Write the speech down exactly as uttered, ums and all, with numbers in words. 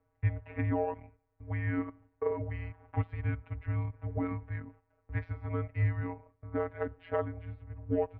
In Keon, where uh, we proceeded to drill the well field. This is in an area that had challenges with water